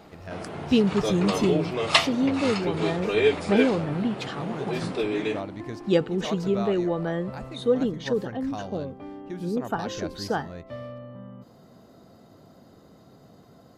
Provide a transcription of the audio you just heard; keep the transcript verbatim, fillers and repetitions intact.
并不仅仅是因为我们没有能力偿还，也不是因为我们所领受的恩宠无法数算。